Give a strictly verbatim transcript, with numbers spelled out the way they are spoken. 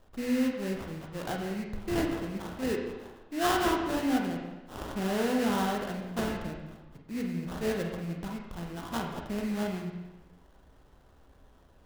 Two voices were uttering piercing squeaks, one after another, so loud and frantic that even the servants in the back part of the house came running.